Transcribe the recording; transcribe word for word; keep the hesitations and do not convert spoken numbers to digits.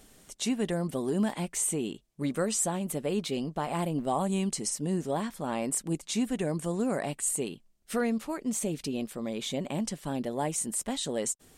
Juvederm Voluma X C. Reverse signs of aging by adding volume to smooth laugh lines with Juvederm Volure X C. For important safety information and to find a licensed specialist,